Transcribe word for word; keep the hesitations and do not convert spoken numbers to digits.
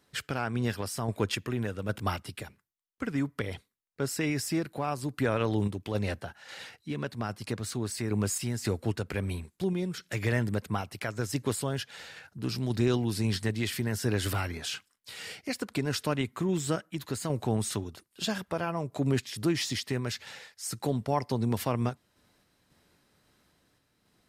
para a minha relação com a disciplina da matemática. Perdi o pé. Passei a ser quase o pior aluno do planeta. E a matemática passou a ser uma ciência oculta para mim. Pelo menos a grande matemática, a das equações, dos modelos e engenharias financeiras várias. Esta pequena história cruza educação com saúde. Já repararam como estes dois sistemas se comportam de uma forma